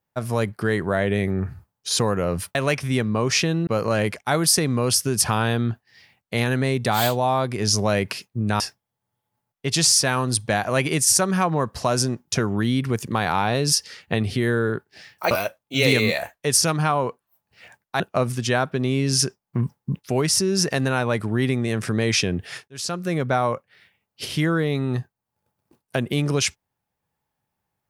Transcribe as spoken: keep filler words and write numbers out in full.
have like great writing, sort of. I like the emotion, but like I would say most of the time anime dialogue is like not, it just sounds bad. Like it's somehow more pleasant to read with my eyes and hear. I got yeah, the, yeah, yeah. It's somehow I, of the Japanese voices, and then I like reading the information. There's something about hearing an English